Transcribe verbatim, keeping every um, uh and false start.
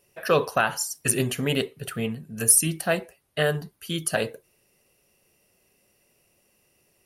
Spectral class is intermediate between the C-type and P-type.